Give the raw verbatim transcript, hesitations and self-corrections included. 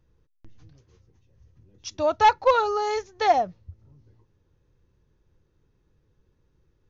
что такое лсд